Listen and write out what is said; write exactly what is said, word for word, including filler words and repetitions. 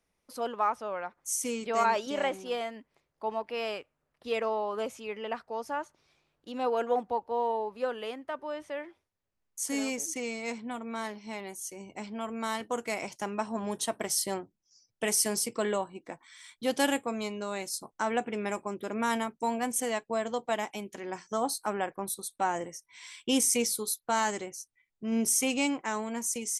usó el vaso, ¿verdad? Sí, te Yo ahí entiendo. recién como que quiero decirle las cosas y me vuelvo un poco violenta, puede ser. Creo Sí, que. sí, es normal, Génesis, es normal porque están bajo mucha presión, presión psicológica. Yo te recomiendo eso. Habla primero con tu hermana, pónganse de acuerdo para entre las dos hablar con sus padres. Y si sus padres mm, siguen aún así